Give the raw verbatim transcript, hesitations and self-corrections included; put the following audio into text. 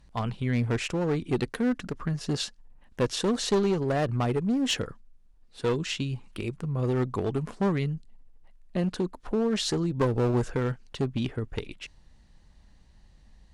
On hearing her story, it occurred to the princess that so silly a lad might amuse her. So she gave the mother a golden florin and took poor silly Bobo with her to be her page.